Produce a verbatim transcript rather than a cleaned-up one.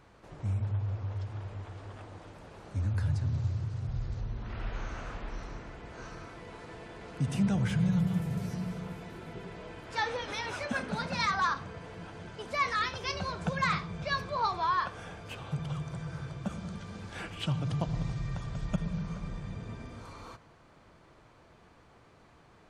你你能看见吗？你听到我声音了吗？小雪明是不是躲起来了？你在哪儿？你赶紧给我出来，这样不好玩。找到，找到。